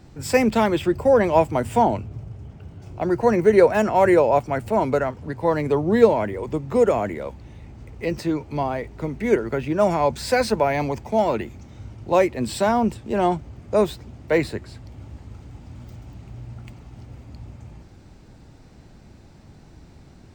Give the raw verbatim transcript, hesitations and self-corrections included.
At the same time, it's recording off my phone. I'm recording video and audio off my phone, but I'm recording the real audio, the good audio, into my computer, because you know how obsessive I am with quality. Light and sound, you know, those basics.